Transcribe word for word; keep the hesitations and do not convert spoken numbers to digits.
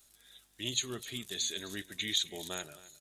We need to repeat this in a reproducible manner.